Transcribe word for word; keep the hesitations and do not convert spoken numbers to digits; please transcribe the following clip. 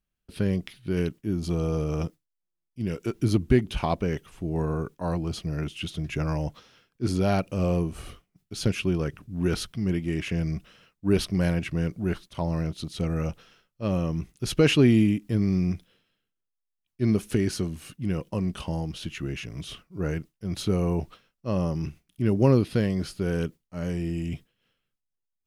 I think that is a, you know, is a big topic for our listeners just in general, is that of essentially like risk mitigation, risk management, risk tolerance, et cetera. Um, especially in in the face of, you know, uncalm situations, right? And so, um, you know, one of the things that I